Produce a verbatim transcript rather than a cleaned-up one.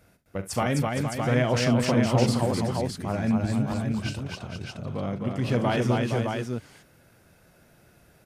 Bei zweiundzwanzig war er auch schon von dem Haus raus, mal einen Besuch eingestattet. Aber glücklicherweise